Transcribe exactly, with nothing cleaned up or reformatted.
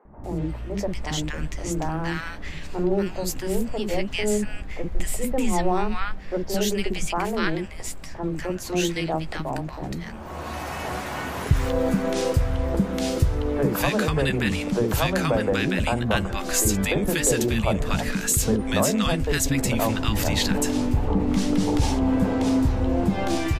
und der Stand ist. Und da, man muss das nie vergessen, dass es diese Mauer, so schnell wie sie gefallen ist, kann so schnell wieder aufgebaut werden. Willkommen in Berlin. Willkommen bei Berlin Unboxed, dem Visit Berlin Podcast mit neuen Perspektiven auf die Stadt.